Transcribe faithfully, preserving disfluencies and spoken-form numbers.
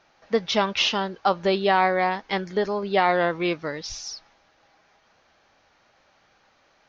the junction of the Yarra and Little Yarra rivers.